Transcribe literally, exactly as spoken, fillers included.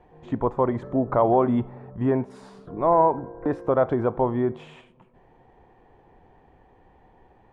Potwory i spółka Wall-E, więc no jest to raczej zapowiedź